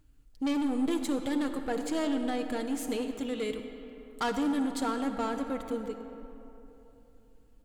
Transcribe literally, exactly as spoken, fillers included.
నేను ఉండే చోట నాకు పరిచయాలున్నాయి కానీ స్నేహితులు లేరు. అదే నన్ను చాలా బాధ పెడుతుంది.